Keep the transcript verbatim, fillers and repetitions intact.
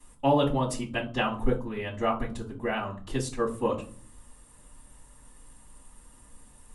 All at once he bent down quickly, and dropping to the ground, kissed her foot.